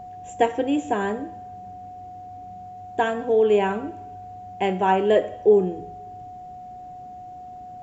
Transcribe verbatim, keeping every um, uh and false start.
Stefanie Sun Tan Howe Liang and Violet Oon